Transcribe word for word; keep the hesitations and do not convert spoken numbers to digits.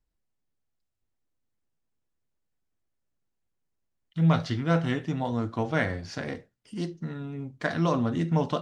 Nhưng mà chính ra thế thì mọi người có vẻ sẽ ít ừm, cãi lộn và ít mâu thuẫn